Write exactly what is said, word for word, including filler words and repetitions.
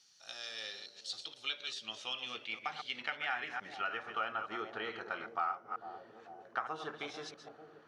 Ε, σε αυτό που βλέπετε στην οθόνη ότι υπάρχει γενικά μια αρρύθμιση, δηλαδή αυτό το ένα, δύο, τρία κτλ. Καθώς επίσης